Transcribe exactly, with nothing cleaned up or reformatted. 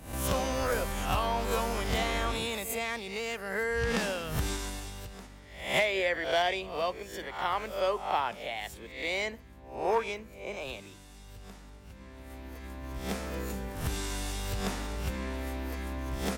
All going down in a town you never heard of. Hey everybody, welcome to the Common Folk Podcast with Ben, Morgan, and Andy.